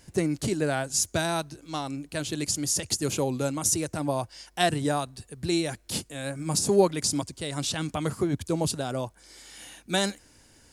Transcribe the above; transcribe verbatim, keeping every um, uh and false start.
Det är en kille där, späd man, kanske liksom i sextio-årsåldern. Man ser att han var ärgad, blek. Man såg liksom att okej, okay, han kämpar med sjukdom och sådär. Men